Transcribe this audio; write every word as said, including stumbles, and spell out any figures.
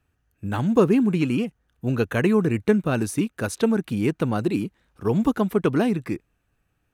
நம்பவே முடியலையே! உங்க கடையோட ரிட்டர்ன் பாலிசி கஸ்டமருக்கு ஏத்த மாதிரி ரொம்ப கம்ஃபர்ட்டபிளா இருக்கு.